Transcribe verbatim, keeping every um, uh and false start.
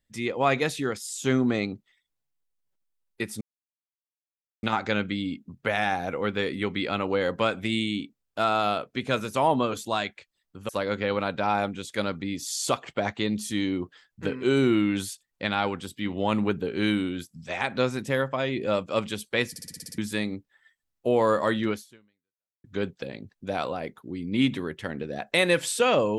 idea. Well, I guess you're assuming it's not going to be bad or that you'll be unaware, but the uh because it's almost like it's like, okay, when I die, I'm just going to be sucked back into the mm. ooze and I would just be one with the ooze. That doesn't terrify you of, of just basically oozing, or are you assuming a good thing that like we need to return to that? And if so,